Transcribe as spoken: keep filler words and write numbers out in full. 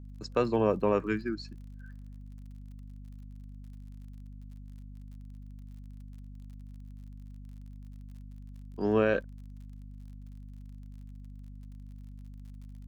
Ça se passe dans la dans la vraie vie aussi. Ouais.